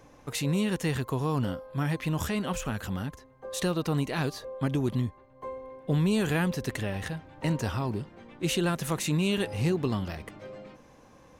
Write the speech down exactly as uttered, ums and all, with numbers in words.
Vaccineren tegen corona, maar heb je nog geen afspraak gemaakt? Stel dat dan niet uit, maar doe het nu. Om meer ruimte te krijgen en te houden, is je laten vaccineren heel belangrijk.